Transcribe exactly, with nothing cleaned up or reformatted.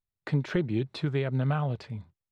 contribute to the abnormality.